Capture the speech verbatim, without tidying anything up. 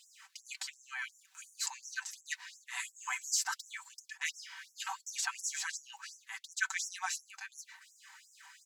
雪のように存在すると思いましたということでね、今、電車の駐車場の到着していましたので、